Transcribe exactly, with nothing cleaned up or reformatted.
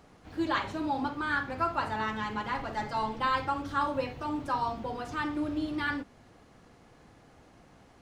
คือหลายชั่วโมงมากๆแล้วก็กว่าจะลางานมาได้กว่าจะจองได้ต้องเข้าเว็บต้องจองโปรโมชั่นนู่นนี่นั่น